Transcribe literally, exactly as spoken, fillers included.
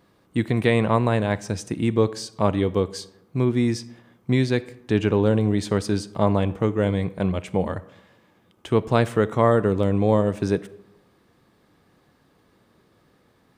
You can gain online access to ebooks, audiobooks, movies, music, digital learning resources, online programming, and much more. To apply for a card or learn more, visit